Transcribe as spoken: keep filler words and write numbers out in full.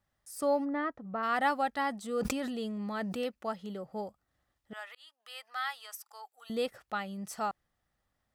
सोमनाथ बाह्रवटा ज्योतिर्लिङ्गमध्ये पहिलो हो र ऋग्वेदमा यसको उल्लेख पाइन्छ।